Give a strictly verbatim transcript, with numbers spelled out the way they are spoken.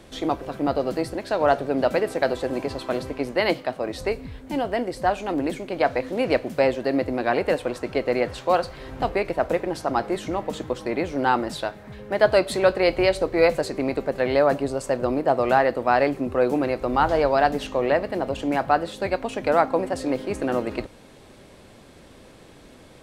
Το σχήμα που θα χρηματοδοτήσει την εξαγορά του εβδομήντα πέντε τοις εκατό της εθνικής ασφαλιστικής δεν έχει καθοριστεί, ενώ δεν διστάζουν να μιλήσουν και για παιχνίδια που παίζονται με τη μεγαλύτερη ασφαλιστική εταιρεία της χώρας, τα οποία και θα πρέπει να σταματήσουν όπως υποστηρίζουν άμεσα. Μετά το υψηλό τριετία, στο οποίο έφτασε η τιμή του πετρελαίου αγγίζοντας τα εβδομήντα δολάρια το βαρέλι την προηγούμενη εβδομάδα, η αγορά δυσκολεύεται να δώσει μια απάντηση στο για πόσο καιρό ακόμη θα συνεχίσει την ανωδική του